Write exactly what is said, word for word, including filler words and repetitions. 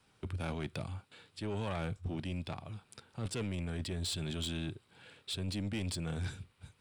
也不太会打。结果后来普丁打了，他证明了一件事呢，就是神经病只能